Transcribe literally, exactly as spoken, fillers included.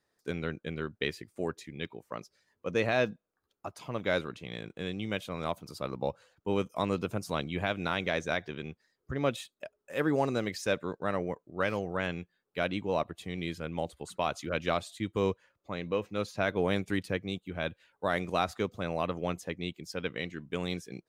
in their in their basic four two nickel fronts. But they had a ton of guys rotating. And then you mentioned on the offensive side of the ball, but with on the defensive line, you have nine guys active, and pretty much every one of them except Rennell, Rennell Wren got equal opportunities in multiple spots. You had Josh Tupou playing both nose tackle and three technique. You had Ryan Glasgow playing a lot of one technique instead of Andrew Billings, and